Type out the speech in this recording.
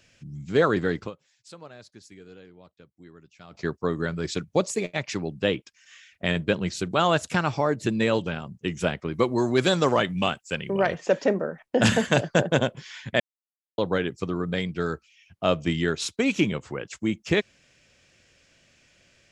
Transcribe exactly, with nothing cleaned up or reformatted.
Very, very close. Someone asked us the other day, we walked up, we were at a child care program. They said, what's the actual date? And Bentley said, well, that's kind of hard to nail down exactly, but we're within the right month anyway. Right, September. And celebrate it for the remainder of the year. Speaking of which, we kick